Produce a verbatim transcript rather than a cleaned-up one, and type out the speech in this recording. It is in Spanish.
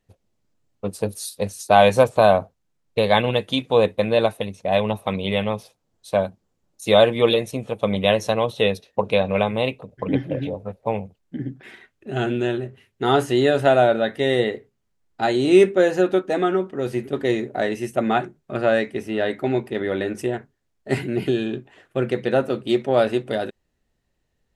Entonces, es, a veces hasta que gane un equipo depende de la felicidad de una familia, ¿no? O sea, si va a haber violencia intrafamiliar esa noche es porque ganó el América, porque perdió. Es como, Ándale. No, sí, o sea, la verdad que ahí puede ser otro tema, ¿no? Pero siento que ahí sí está mal. O sea, de que si hay como que violencia en el, porque pierda tu equipo, así, pues